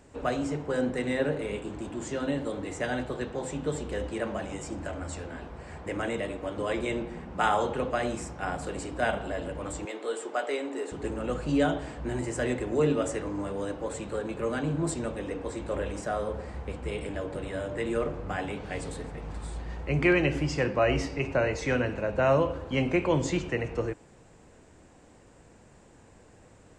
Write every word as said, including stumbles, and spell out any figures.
Países puedan tener eh, instituciones donde se hagan estos depósitos y que adquieran validez internacional. De manera que cuando alguien va a otro país a solicitar el reconocimiento de su patente, de su tecnología, no es necesario que vuelva a hacer un nuevo depósito de microorganismos, sino que el depósito realizado este, en la autoridad anterior vale a esos efectos. ¿En qué beneficia al país esta adhesión al tratado y en qué consisten estos depósitos?